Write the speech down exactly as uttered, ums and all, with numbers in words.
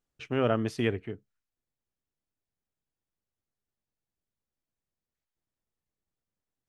çalışmayı öğrenmesi gerekiyor.